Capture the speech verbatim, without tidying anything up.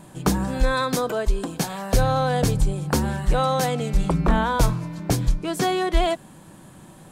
Now I'm nobody. You're everything. You're enemy now. You say you did.